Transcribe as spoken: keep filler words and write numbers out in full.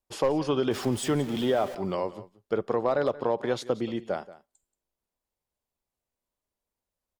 fa uso delle funzioni di Lyapunov per provare la propria stabilità.